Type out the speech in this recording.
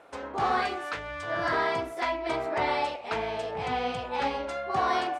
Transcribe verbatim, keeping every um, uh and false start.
Point, the line segment ray, A, A, A. Point,